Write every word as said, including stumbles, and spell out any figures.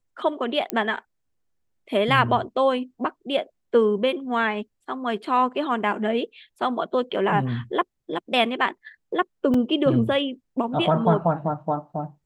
không có điện bạn ạ. Thế là ừ. bọn tôi bắc điện từ bên ngoài, xong rồi cho cái hòn đảo đấy, xong bọn tôi kiểu là ừ. lắp lắp đèn đấy bạn, lắp từng cái đường ừ. dây bóng à, điện khoan, một. Khoan khoan khoan khoan khoan